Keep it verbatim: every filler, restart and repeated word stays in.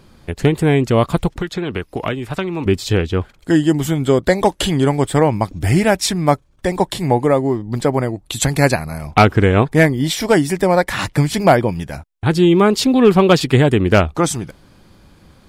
이십구제와 카톡 풀친을 맺고 아니 사장님은 맺으셔야죠. 그 이게 무슨 저 땡거킹 이런 것처럼 막 매일 아침 막 땡거킹 먹으라고 문자 보내고 귀찮게 하지 않아요. 아 그래요? 그냥 이슈가 있을 때마다 가끔씩 말 겁니다. 하지만 친구를 성가시게 해야 됩니다. 그렇습니다.